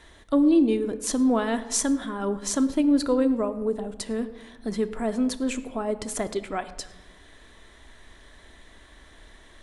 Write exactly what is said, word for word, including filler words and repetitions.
Only knew that somewhere, somehow, something was going wrong without her, and her presence was required to set it right.